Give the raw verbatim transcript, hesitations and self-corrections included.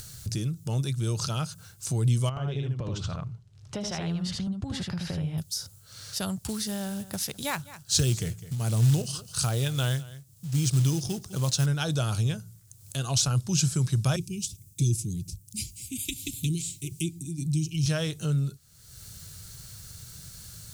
in, want ik wil graag voor die waarde in een post gaan. Tenzij je misschien een poezencafé hebt. Zo'n poezencafé, ja. Zeker, maar dan nog ga je naar wie is mijn doelgroep en wat zijn hun uitdagingen. En als daar een poezenfilmpje bij past, go for it. Dus als jij een